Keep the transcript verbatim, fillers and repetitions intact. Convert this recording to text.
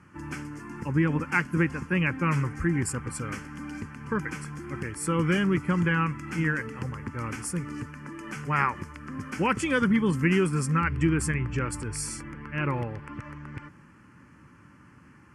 I'll be able to activate that thing I found in the previous episode. Perfect. Okay, so then we come down here and oh my god, this thing... Wow. Watching other people's videos does not do this any justice at all.